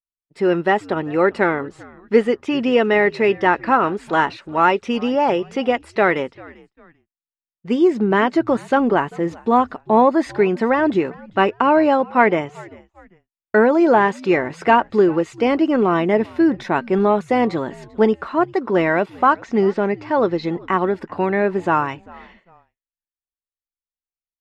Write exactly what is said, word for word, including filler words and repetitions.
To invest on your terms, visit tdameritrade.com slash YTDA to get started. These magical sunglasses block all the screens around you by Ariel Pardes. Early last year, Scott Blue was standing in line at a food truck in Los Angeles when he caught the glare of Fox News on a television out of the corner of his eye.